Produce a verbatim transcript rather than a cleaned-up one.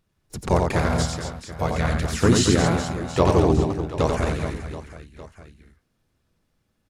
The podcast by going to three c r dot org dot a u.